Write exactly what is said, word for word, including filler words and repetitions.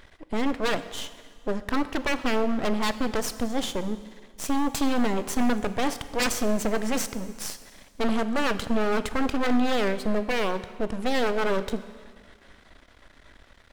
and rich, with a comfortable home and happy disposition, seemed to unite some of the best blessings of existence, and had lived nearly twenty-one years in the world with very little to